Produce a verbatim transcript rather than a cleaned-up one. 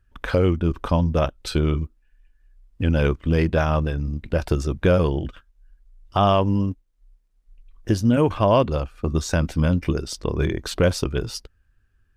code of conduct to, you know, lay down in letters of gold, um, is no harder for the sentimentalist or the expressivist